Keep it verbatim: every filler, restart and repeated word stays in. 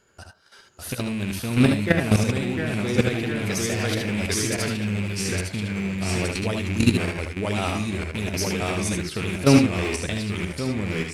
a film and filmmaker, and I was like, and I was like, I can make a section, like a section, section, uh, like white leader, like white leader, you know, white, uh, like sort of film related, film related.